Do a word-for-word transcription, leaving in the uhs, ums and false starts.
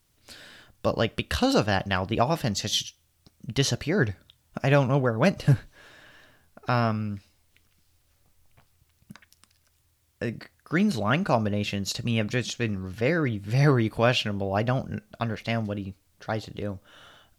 But, like, because of that now, the offense has just disappeared. I don't know where it went. um, Green's line combinations, to me, have just been very, very questionable. I don't understand what he tries to do.